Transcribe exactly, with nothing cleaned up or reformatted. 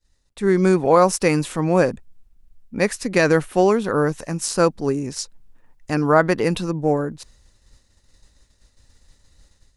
to remove oil stains from wood. Mix together fuller's earth and soap leaves and rub it into the boards.